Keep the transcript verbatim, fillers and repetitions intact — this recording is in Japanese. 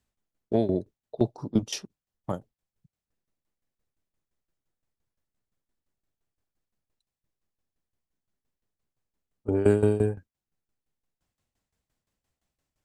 おお、航空宇宙。はい。へえ。